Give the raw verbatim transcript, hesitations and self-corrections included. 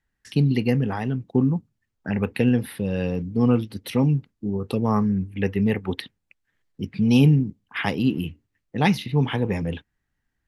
ماسكين لجام العالم كله. انا بتكلم في دونالد ترامب وطبعا فلاديمير بوتين. اتنين حقيقي اللي عايز فيهم حاجة بيعملها.